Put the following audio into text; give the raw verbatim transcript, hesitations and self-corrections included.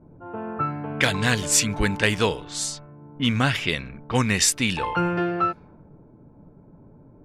Canal cincuenta y dos. Imagen con estilo.